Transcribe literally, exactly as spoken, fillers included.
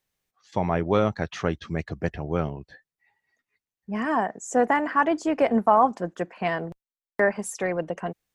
for my work, I try to make a better world. Yeah. So then how did you get involved with Japan? Your history with the country?